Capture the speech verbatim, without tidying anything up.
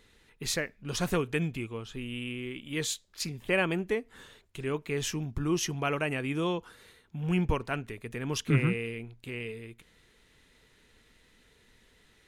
es, los hace auténticos y, y es, sinceramente, creo que es un plus y un valor añadido muy importante que tenemos que... Uh-huh. que,